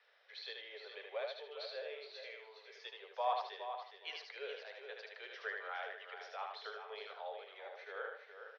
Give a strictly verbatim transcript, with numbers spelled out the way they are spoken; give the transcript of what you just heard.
city in the Midwest, we'll just say, to the city of Boston is good. I think that's a good train ride. You can stop certainly in Albany, I'm sure.